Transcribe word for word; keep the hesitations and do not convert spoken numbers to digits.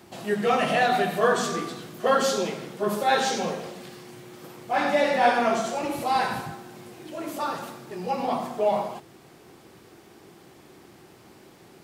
You're going to have adversities, personally, professionally. My dad died when I was twenty-five. twenty-five in one month, gone.